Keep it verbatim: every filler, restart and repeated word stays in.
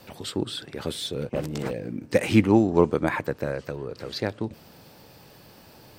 الخصوص يخص يعني تأهيله وربما حتى توسيعته.